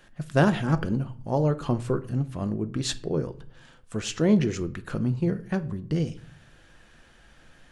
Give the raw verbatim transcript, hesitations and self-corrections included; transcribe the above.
If that happened, all our comfort and fun would be spoiled, for strangers would be coming here every day.